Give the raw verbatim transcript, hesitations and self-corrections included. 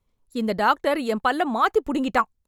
இந்த டாக்டர் என் பல்ல மாத்தி புடுங்கிட்டான்.